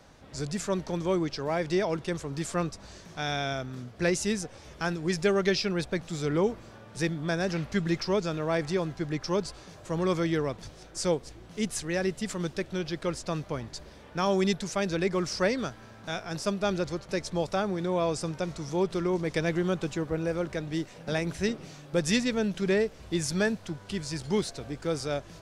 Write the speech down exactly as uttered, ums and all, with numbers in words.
The different convoys which arrived here all came from different um, places, and with derogation respect to the law, they managed on public roads and arrived here on public roads from all over Europe. So it's reality from a technological standpoint. Now we need to find the legal frame, uh, and sometimes that's what takes more time. We know how sometimes to vote a law, make an agreement at European level can be lengthy, but this event today is meant to give this boost, because uh,